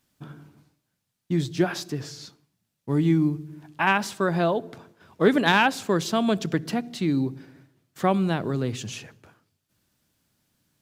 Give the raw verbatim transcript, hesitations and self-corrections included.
use justice, where you ask for help, or even ask for someone to protect you from that relationship.